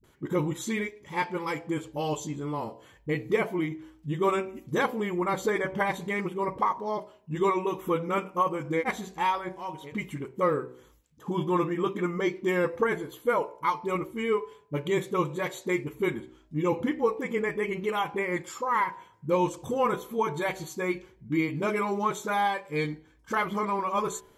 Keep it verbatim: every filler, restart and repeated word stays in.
because we've seen it happen like this all season long. And definitely, you're going to, definitely, when I say that passing game is going to pop off, you're going to look for none other than Cassius Allen, August Petrie the third, who's going to be looking to make their presence felt out there on the field against those Jackson State defenders. You know, people are thinking that they can get out there and try those corners for Jackson State, be it Nugget on one side and Travis Hunter on the other side.